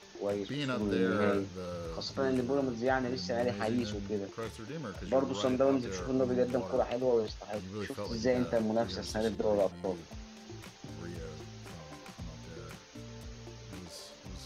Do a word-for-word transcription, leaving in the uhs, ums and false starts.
كويس. being up there the خاصة ان بيراميدز يعني لسه نادي حديث وكده. برضه صن داونز بشوف انه بيقدم كورة حلوة ويستحق. شفت ازاي انت المنافسة السنة دي في دوري الابطال؟